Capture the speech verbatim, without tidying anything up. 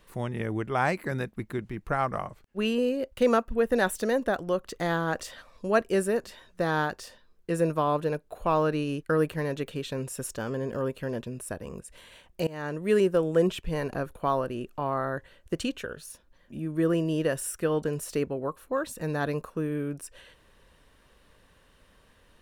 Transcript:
California would like and that we could be proud of? We came up with an estimate that looked at what is it that is involved in a quality early care and education system and in early care and education settings. And really the linchpin of quality are the teachers. You really need a skilled and stable workforce, and that includes